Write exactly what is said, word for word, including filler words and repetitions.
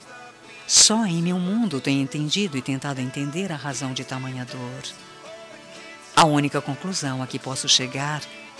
Só em meu mundo tenho entendido e tentado entender a razão de tamanha dor. A única conclusão a que posso chegar